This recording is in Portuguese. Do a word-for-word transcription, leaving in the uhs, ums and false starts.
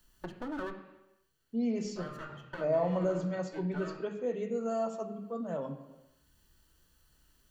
De panela. Isso. De panela, é uma das minhas comidas então... preferidas, é assado de panela.